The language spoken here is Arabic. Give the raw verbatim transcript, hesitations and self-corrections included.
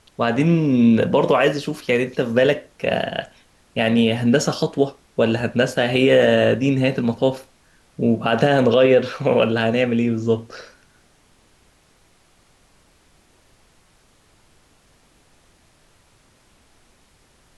وبعدين برضو عايز اشوف يعني انت في بالك آه، يعني هندسة خطوة ولا هندسة هي دي نهاية المطاف وبعدها هنغير ولا هنعمل ايه بالظبط؟